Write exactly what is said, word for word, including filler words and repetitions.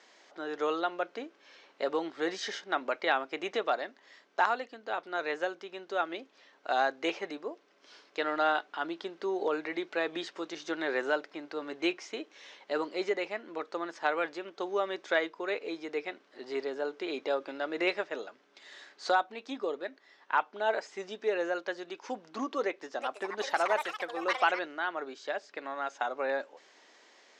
আপনাদের রোল নাম্বারটি এবং রেজিস্ট্রেশন নাম্বারটি আমাকে দিতে পারেন, তাহলে কিন্তু আপনার রেজাল্টটি কিন্তু আমি দেখে দিব। কেননা আমি কিন্তু অলরেডি প্রায় বিশ পঁচিশ জনের রেজাল্ট কিন্তু আমি দেখছি, এবং এই যে দেখেন বর্তমানে সার্ভার জ্যাম, তবু আমি ট্রাই করে এই যে দেখেন যে রেজাল্টটি এইটাও কিন্তু আমি দেখে ফেললাম। সো আপনি কি করবেন, আপনার সিজিপিএ রেজাল্টটা যদি খুব দ্রুত দেখতে চান, আপনি কিন্তু সারা রাত চেষ্টা করলেও পারবেন না আমার বিশ্বাস, কেননা সার্ভারে